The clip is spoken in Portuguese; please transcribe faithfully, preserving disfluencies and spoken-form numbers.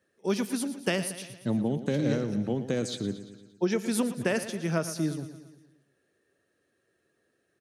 Hoje eu fiz um teste. É um bom, te- é um bom teste. Hoje eu fiz um teste de racismo.